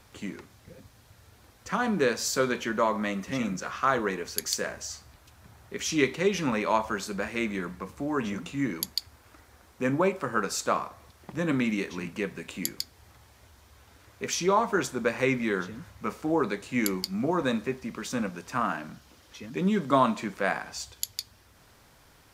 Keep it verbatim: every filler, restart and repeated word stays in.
Q. Good. Time this so that your dog maintains a high rate of success. If she occasionally offers the behavior before you cue, then wait for her to stop, then immediately give the cue. If she offers the behavior before the cue more than fifty percent of the time, then you've gone too fast.